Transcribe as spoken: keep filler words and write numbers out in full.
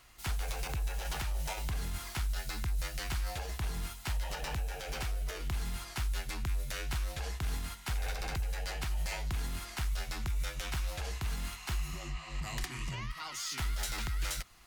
House shoes.